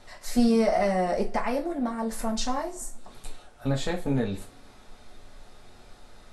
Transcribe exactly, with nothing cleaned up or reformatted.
في التعامل مع الفرانشايز؟ أنا شايف إن